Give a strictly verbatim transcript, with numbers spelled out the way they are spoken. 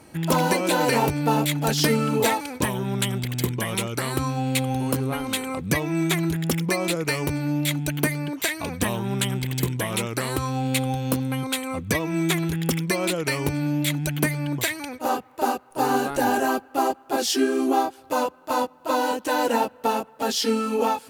Shoo-wop, ba ba ba da da ba ba shoo-wop.